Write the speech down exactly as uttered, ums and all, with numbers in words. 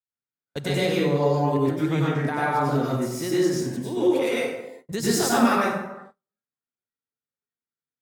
a decade along with three hundred thousand of its citizens. Okay, this is something like